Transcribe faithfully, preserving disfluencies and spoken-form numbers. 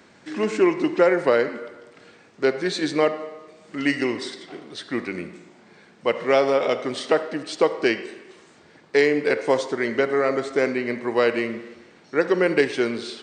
It's crucial to clarify that this is not legal scrutiny, but rather a constructive stocktake aimed at fostering better understanding and providing recommendations